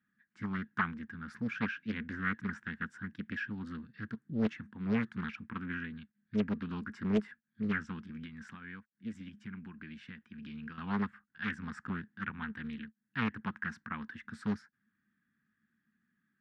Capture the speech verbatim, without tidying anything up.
Делай там, где ты нас слушаешь, и обязательно ставь оценки, пиши отзывы. Это очень поможет в нашем продвижении. Не буду долго тянуть. Меня зовут Евгений Соловьев. Из Екатеринбурга вещает Евгений Голованов, а из Москвы Роман Томилин. А это подкаст право точка сос.